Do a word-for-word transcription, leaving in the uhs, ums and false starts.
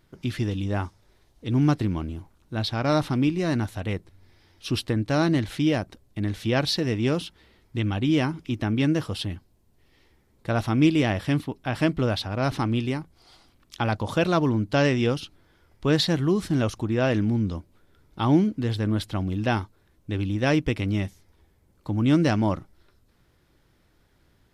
y fidelidad en un matrimonio, la Sagrada Familia de Nazaret, sustentada en el fiat, en el fiarse de Dios, de María y también de José. Cada familia, ejemplo, ejemplo de la Sagrada Familia, al acoger la voluntad de Dios, puede ser luz en la oscuridad del mundo, aún desde nuestra humildad, debilidad y pequeñez, comunión de amor.